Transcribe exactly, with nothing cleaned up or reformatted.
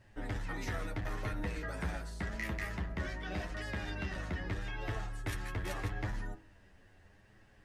I'm trying to buy my neighbor house.